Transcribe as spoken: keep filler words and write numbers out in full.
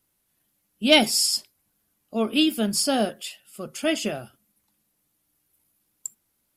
Yes, or even search for treasure.